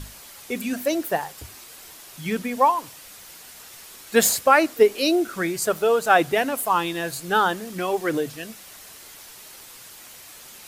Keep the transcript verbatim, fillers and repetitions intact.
If you think that, you'd be wrong. Despite the increase of those identifying as none, no religion,